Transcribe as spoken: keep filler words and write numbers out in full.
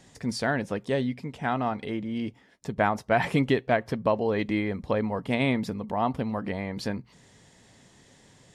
concern. It's like, yeah, you can count on A D to bounce back and get back to bubble A D and play more games, and LeBron play more games. And